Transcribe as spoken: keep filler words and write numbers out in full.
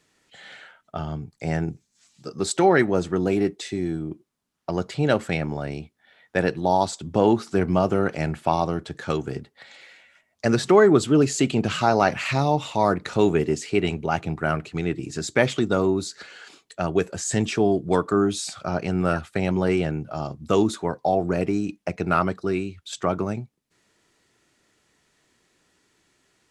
Um, and the, the story was related to a Latino family that had lost both their mother and father to COVID. And the story was really seeking to highlight how hard COVID is hitting Black and brown communities, especially those uh, with essential workers uh, in the family and uh, those who are already economically struggling.